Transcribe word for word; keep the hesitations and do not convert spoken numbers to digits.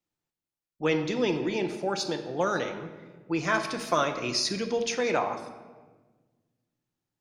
When doing reinforcement learning, we have to find a suitable trade-off